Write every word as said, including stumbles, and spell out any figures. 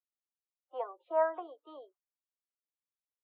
顶天立地，